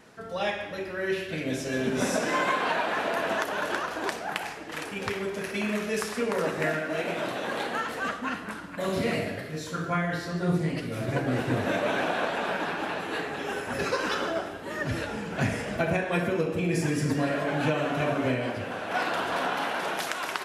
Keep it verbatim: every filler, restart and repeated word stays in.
Black licorice penises. Keeping with the theme of this tour, apparently. Okay, this requires some no thank you. I've had my fill. I've had my fill of penises as my own John cover band.